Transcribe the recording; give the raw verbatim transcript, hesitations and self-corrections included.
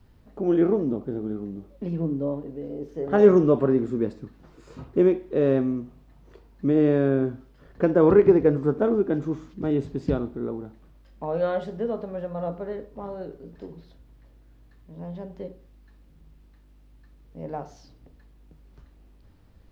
Come l'irrundo? Che è l'irrundo? L'irrundo. Se... Ah, l'irrundo, per dir que subiaste. E me, eh, me cantavo ricche di cançons de tal o de cançons mai especials per Laura? Oh, jo no sé de tot, més m'agrada per mal de tous. Ja en té. Hélas.